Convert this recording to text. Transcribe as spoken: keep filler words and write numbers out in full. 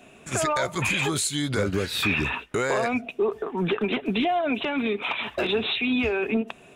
C'est un peu plus au sud. Val d'Oise sud. Ouais. Bien, bien, bien vu. Je suis une